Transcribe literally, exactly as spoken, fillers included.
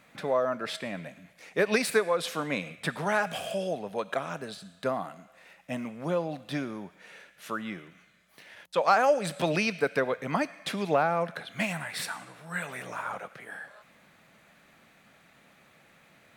to our understanding. At least it was for me, to grab hold of what God has done and will do for you. So I always believed that there was, am I too loud? Because man, I sound really loud up here.